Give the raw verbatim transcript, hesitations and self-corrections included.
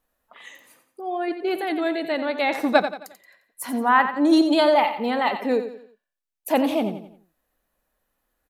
โอ๊ย ดีใจด้วย ดีใจด้วย แกคือแบบ ฉันว่านี่ เนี่ยแหละ เนี่ยแหละ คือ ฉันเห็น